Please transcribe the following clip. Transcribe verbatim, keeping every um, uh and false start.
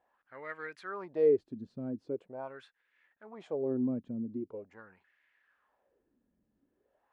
However, it's early days to decide such matters, and we shall learn much on the depot journey.